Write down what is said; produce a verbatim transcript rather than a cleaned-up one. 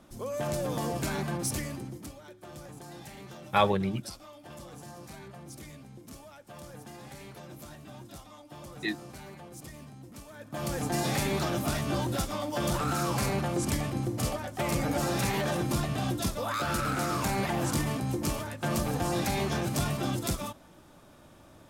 Ah, buenísimo. Sí.